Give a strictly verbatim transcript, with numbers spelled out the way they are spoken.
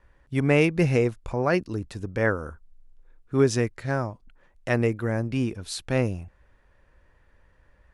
You may behave politely to the bearer, who is a count and a grandee of Spain.